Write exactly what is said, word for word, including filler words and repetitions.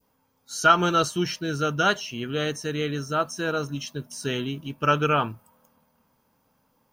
Самой насущной задачей является реализация различных целей и программ.